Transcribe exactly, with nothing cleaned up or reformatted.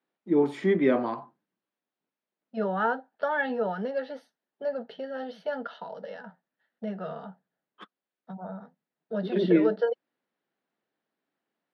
有区别吗？有啊，当然有，那个是那个披萨是现烤的呀，那个，嗯，我去吃，我你真